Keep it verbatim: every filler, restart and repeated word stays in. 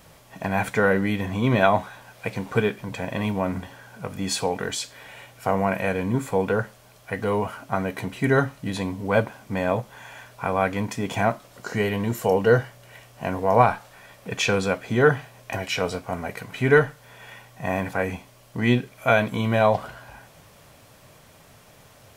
And after I read an email, I can put it into any one of these folders. If I want to add a new folder, I go on the computer using webmail, I log into the account, create a new folder, and voila, it shows up here and it shows up on my computer. And if I read an email